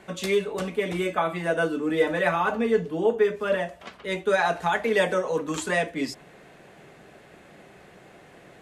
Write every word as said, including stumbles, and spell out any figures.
चीज उनके लिए काफी ज्यादा जरूरी है। मेरे हाथ में ये दो पेपर है, एक तो है अथॉरिटी लेटर और दूसरा है पीस।